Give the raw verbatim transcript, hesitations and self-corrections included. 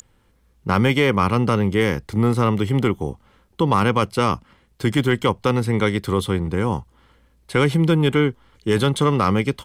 남에게 말한다는 게 듣는 사람도 힘들고 또 말해봤자 득이 될 게 없다는 생각이 들어서인데요. 제가 힘든 일을 예전처럼 남에게